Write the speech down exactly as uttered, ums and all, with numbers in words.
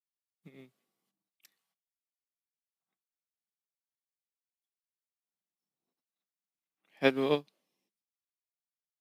إمم. حلو آه.